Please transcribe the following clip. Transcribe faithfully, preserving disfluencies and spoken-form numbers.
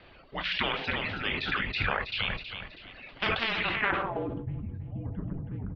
which saw things later in nineteen. The Herald